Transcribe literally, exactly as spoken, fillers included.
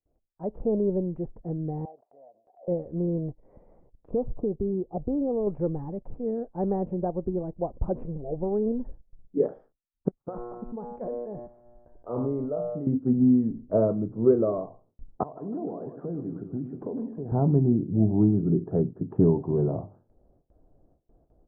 I can't even just imagine. I mean, just to be, uh, being a little dramatic here, I imagine that would be like, what, punching Wolverine? Yes. Oh my goodness. I mean, luckily for you, um, the gorilla... Uh, you know what, it's crazy, because we should probably say how many Wolverines would it take to kill a gorilla?